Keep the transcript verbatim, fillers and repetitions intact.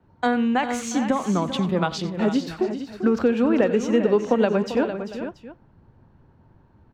Un accident... Non, tu me fais marcher. Pas du tout. L'autre jour, il a décidé de reprendre la voiture.